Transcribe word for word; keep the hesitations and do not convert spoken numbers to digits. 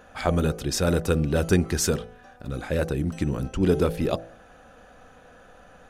حملت رسالة لا تنكسر: أن الحياة يمكن أن تولد في أقل